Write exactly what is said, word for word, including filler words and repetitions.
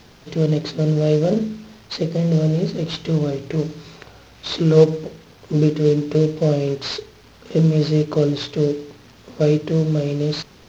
one x one y one, second one is x two y two. Slope between two points m is equals to y two minus